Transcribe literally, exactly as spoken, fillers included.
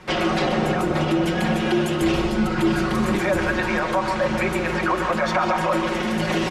Die Pferde sind in ihren Boxen in wenigen Sekunden von der Start erfolgt.